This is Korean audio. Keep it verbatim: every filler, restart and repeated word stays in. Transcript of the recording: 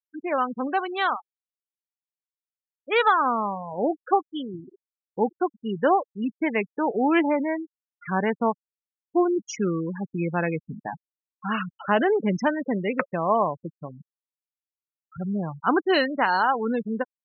황태왕 정답은요. 일 번 옥토끼. 옥토끼도 이태백도 올해는 달에서 혼추하시길 바라겠습니다. 아, 달은 괜찮을 텐데, 그쵸? 그쵸. 그렇네요. 아무튼, 자, 오늘 정답